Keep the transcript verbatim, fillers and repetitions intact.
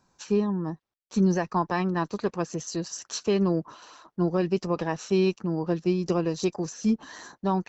firme qui nous accompagne dans tout le processus, qui fait nos, nos relevés topographiques, nos relevés hydrologiques aussi. Donc,